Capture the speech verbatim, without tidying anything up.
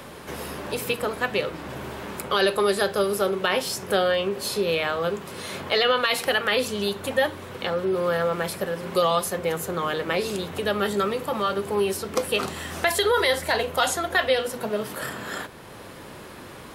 e fica no cabelo. Olha como eu já tô usando bastante ela. Ela é uma máscara mais líquida. Ela não é uma máscara grossa, densa, não. Ela é mais líquida, mas não me incomodo com isso, porque a partir do momento que ela encosta no cabelo, seu cabelo fica